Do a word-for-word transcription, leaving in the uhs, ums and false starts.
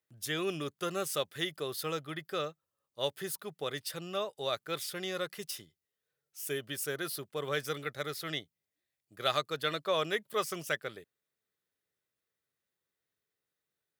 ଯେଉଁ ନୂତନ ସଫେଇ କୌଶଳଗୁଡ଼ିକ ଅଫିସକୁ ପରିଚ୍ଛନ୍ନ ଓ ଆକର୍ଷଣୀୟ ରଖିଛି, ସେ ବିଷୟରେ ସୁପରଭାଇଜରଙ୍କଠାରୁ ଶୁଣି ଗ୍ରାହକ ଜଣକ ଅନେକ ପ୍ରଶଂସା କଲେ।